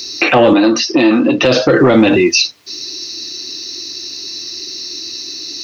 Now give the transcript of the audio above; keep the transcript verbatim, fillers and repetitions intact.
elements in Desperate Remedies.